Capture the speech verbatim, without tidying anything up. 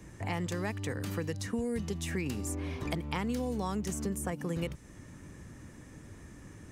and director for the Tour de Trees, an annual long-distance cycling adventure.